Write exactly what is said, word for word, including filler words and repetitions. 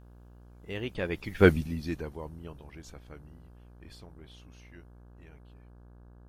Eric avait culpabilisé d'avoir mis en danger sa famille et semblait soucieux et inquiet.